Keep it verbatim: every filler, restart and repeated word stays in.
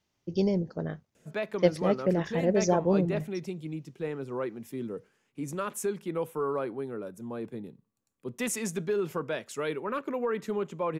بگی نمی‌کنم. تفلک بالاخره به زبون اومد. I definitely think you need to play him as a right midfielder. He's not silky enough for a right winger, lads, in my opinion. But this is the build for Bex, right? We're not going to worry too much about